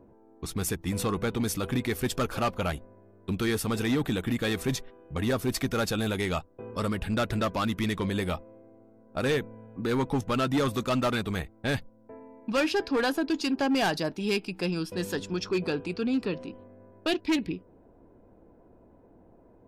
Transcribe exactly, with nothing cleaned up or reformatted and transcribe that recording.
उसमें से तीन सौ रुपए तुम इस लकड़ी के फ्रिज पर खराब कराई। तुम तो ये समझ रही हो कि लकड़ी का ये फ्रिज बढ़िया फ्रिज की तरह चलने लगेगा और हमें ठंडा ठंडा पानी पीने को मिलेगा। अरे बेवकूफ बना दिया उस दुकानदार ने तुम्हें, हैं? वर्षा थोड़ा सा तो चिंता में आ जाती है कि कहीं उसने सचमुच कोई गलती तो नहीं कर दी, पर फिर भी